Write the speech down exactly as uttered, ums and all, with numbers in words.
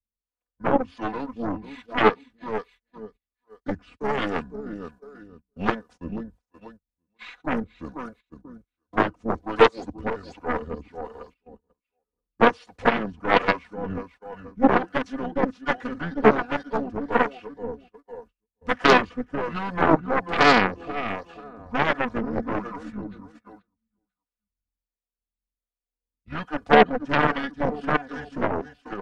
Absolutely. Expand, lengthen, strengthen, break forth. That's the plans God has for us. That's the plans God has for you. You know, it's, you know, it's, it can be illegal to us. Because, because you know your past rather than you know your future. You can probably tell me to send these